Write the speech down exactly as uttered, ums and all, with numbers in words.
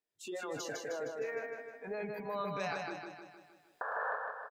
Channel check right there, and then come on back.